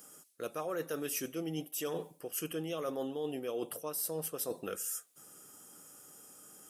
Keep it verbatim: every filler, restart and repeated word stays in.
La parole est à Monsieur Dominique Tian, pour soutenir l'amendement numéro trois cent soixante-neuf.